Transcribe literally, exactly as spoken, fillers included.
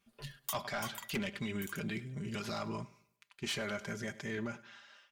Akár, kinek mi működik igazából kísérletezgetésbe.